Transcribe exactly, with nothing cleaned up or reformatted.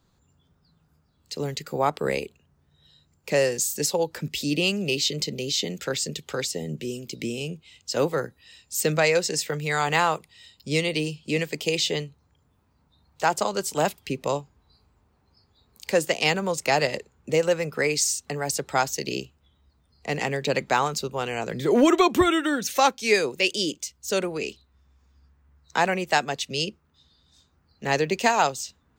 to learn to cooperate. Because this whole competing, nation to nation, person to person, being to being, it's over. Symbiosis from here on out. Unity, unification. That's all that's left, people. Because the animals get it. They live in grace and reciprocity and energetic balance with one another. What about predators? Fuck you. They eat. So do we. I don't eat that much meat. Neither do cows.